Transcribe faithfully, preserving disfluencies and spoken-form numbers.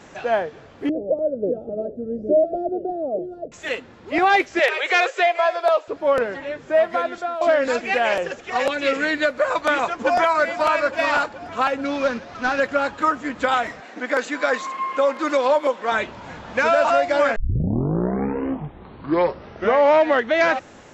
Say, be a part of it. Yeah, I like to ring Saved by the Bell. He likes it. He likes it. We got a Saved by the Bell supporter. Saved by the Bell awareness day. I want to ring the bell bell. The bell at five o'clock, high noon, and nine o'clock curfew time because you guys don't do the homework right. No so that's homework. What I got. Yeah. No homework. They got